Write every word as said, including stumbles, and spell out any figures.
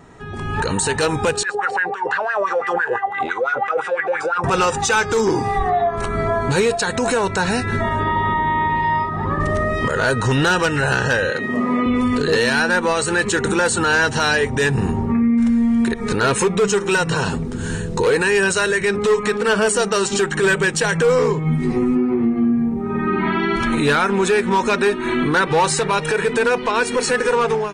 कम से कम पच्चीस परसेंट तो उठाया हुआ ऑटो में। You are perfect example of चाटू। भाई ये चाटू क्या होता है? बड़ा घुन्ना बन रहा है। तो याद है बॉस ने चुटकुला सुनाया था एक दिन, कितना फुद्दू चुटकुला था। कोई नहीं हंसा, लेकिन तू कितना हंसा था उस चुटकुले पे चाटू। यार मुझे एक मौका दे, मैं बॉस से बात करके तेरा पांच परसेंट करवा दूंगा।